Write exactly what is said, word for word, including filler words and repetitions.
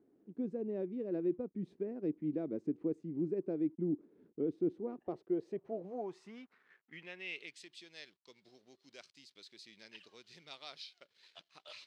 Quelques années à Vire, elle n'avait pas pu se faire. Et puis là, bah, cette fois-ci, vous êtes avec nous euh, ce soir parce que c'est pour vous aussi une année exceptionnelle, comme pour beaucoup d'artistes, parce que c'est une année de redémarrage